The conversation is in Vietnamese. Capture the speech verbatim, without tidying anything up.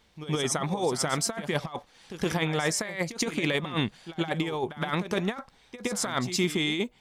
Người giám hộ giám sát việc học, thực hành lái xe trước khi lấy bằng là điều đáng cân nhắc, tiết giảm chi phí,